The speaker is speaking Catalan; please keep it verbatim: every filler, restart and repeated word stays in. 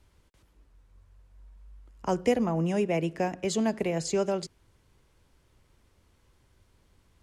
El terme Unió Ibèrica és una creació dels